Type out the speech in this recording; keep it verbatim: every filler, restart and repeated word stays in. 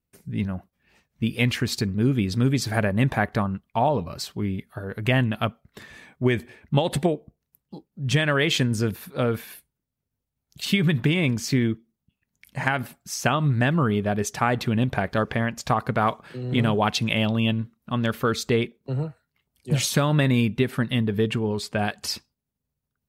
you know, the interest in movies. Movies have had an impact on all of us. We are, again, up with multiple generations of, of human beings who have some memory that is tied to an impact. Our parents talk about, mm-hmm. you know, watching Alien on their first date. Mm-hmm. Yeah. There's so many different individuals that